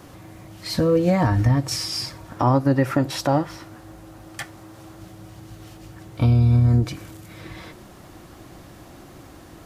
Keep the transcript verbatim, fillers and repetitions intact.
So yeah, that's all the different stuff. And